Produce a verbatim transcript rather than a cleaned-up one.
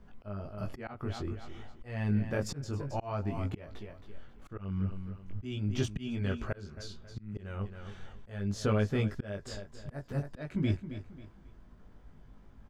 uh, a theocracy, and that sense of awe that you get from being just being in their presence, you know. And so I think that that that, that can be